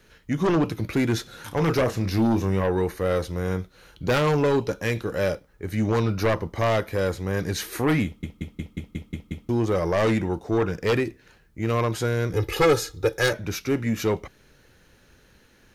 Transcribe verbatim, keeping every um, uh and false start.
You coolin' with the completest. I want to drop some jewels on y'all real fast, man. Download the Anchor app if you want to drop a podcast, man. It's free. Tools that allow you to record and edit. You know what I'm saying? And plus, the app distributes your